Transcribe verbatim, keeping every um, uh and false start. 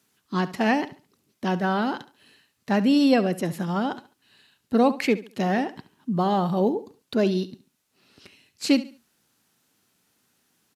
अथ तदा तदीयवचसा प्रोक्षिप्त बाहौ त्वयि चित्